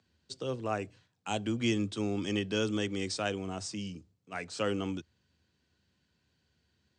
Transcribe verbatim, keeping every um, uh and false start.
stuff, like, I do get into them, and it does make me excited when I see, like, certain numbers.